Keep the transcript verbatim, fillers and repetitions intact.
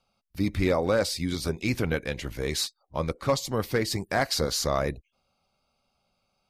V P L S uses an Ethernet interface on the customer-facing access side